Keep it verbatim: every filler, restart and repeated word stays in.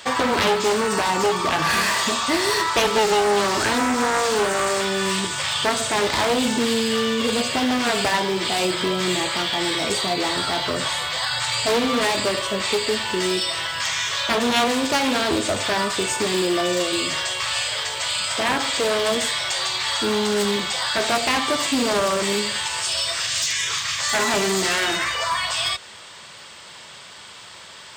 Kung I G mo valid ah. Pwede rin yung ano, yung postal I D. Basta mga valid I D yung natang kanila isa lang. Tapos, ayun nga, birth certificate. Pag meron ka nun, ipa-process na nila yun. Tapos, um, pagkatapos nun, okay na.